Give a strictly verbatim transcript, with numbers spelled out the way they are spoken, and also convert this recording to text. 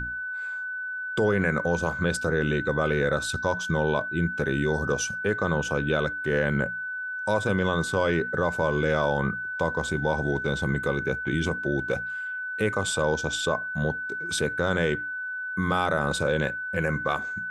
toinen osa Mestarien liigan välierässä kaksi nolla Interin johdos ekan osan jälkeen. A C Milan sai Rafael Leaon takaisin vahvuutensa, mikä oli tietty iso puute ekassa osassa, mutta sekään ei määräänsä en, enempää